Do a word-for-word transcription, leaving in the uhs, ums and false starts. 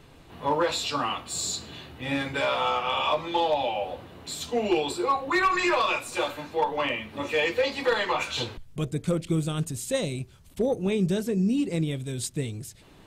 uh, restaurants and uh, a mall, schools. We don't need all that stuff in Fort Wayne, okay? Thank you very much. But the coach goes on to say Fort Wayne doesn't need any of those things.